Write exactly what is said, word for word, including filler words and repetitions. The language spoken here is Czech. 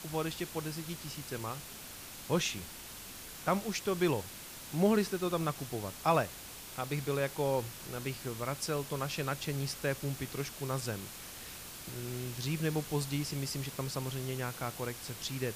kupovat ještě po deseti tisícema. Hoši, tam už to bylo. Mohli jste to tam nakupovat, ale abych byl jako, abych vracel to naše nadšení z té pumpy trošku na zem. Dřív nebo později si myslím, že tam samozřejmě nějaká korekce přijde.